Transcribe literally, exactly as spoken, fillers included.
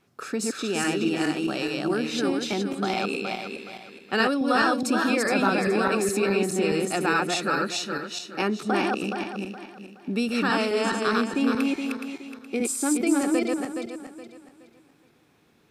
Christianity and play, worship and play. And I would love to hear about your experiences about church and play, because I think it's something that